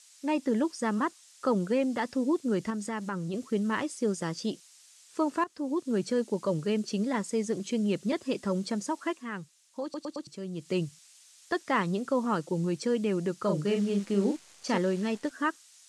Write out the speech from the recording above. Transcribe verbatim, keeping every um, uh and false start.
Ngay từ lúc ra mắt, cổng game đã thu hút người tham gia bằng những khuyến mãi siêu giá trị. Phương pháp thu hút người chơi của cổng game chính là xây dựng chuyên nghiệp nhất hệ thống chăm sóc khách hàng, hỗ trợ chơi nhiệt tình. Tất cả những câu hỏi của người chơi đều được cổng game nghiên cứu, trả lời ngay tức khắc.